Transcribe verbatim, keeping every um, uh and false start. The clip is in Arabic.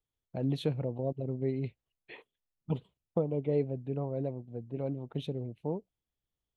قال لي شهرة بقدر بيه. وانا جاي بديلهم علب، بديله علب كشري من فوق.